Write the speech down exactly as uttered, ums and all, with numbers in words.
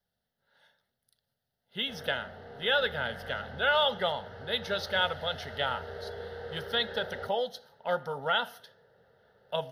He's gone. The other guy's gone. They're all gone. They just got a bunch of guys. You think that the Colts are bereft of